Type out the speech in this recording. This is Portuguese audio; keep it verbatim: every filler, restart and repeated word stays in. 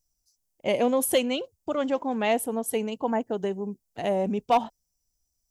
É, eu não sei nem por onde eu começo, eu não sei nem como é que eu devo é, me portar